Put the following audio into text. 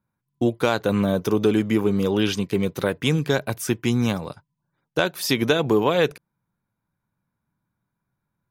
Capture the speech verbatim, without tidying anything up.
Укатанная трудолюбивыми лыжниками тропинка оцепенела. Так всегда бывает,